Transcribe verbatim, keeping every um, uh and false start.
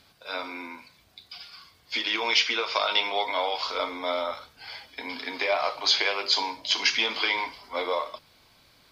ähm, viele junge Spieler vor allen Dingen morgen auch ähm, in, in der Atmosphäre zum, zum Spielen bringen, weil wir